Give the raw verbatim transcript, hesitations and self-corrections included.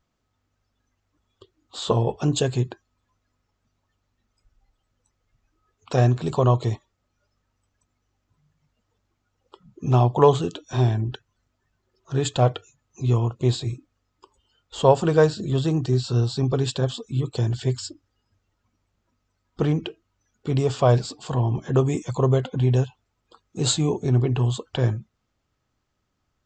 So uncheck it. Then click on OK. Now close it and restart your P C. So hopefully guys, using these uh, simple steps, you can fix print P D F files from Adobe Acrobat Reader issue in Windows ten.